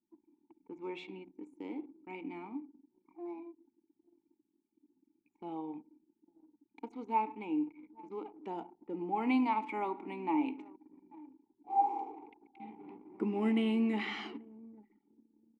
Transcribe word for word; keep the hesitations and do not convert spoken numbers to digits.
This is where she needs to sit right now. So that's what's happening. This is what the, the morning after opening night. Good morning.